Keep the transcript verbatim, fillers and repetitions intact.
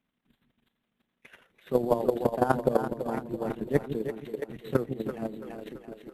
So while tobacco might be less addictive, it certainly has